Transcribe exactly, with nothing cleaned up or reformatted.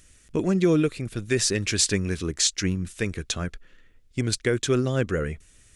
But when you're looking for this interesting little extreme thinker type, you must go to a library.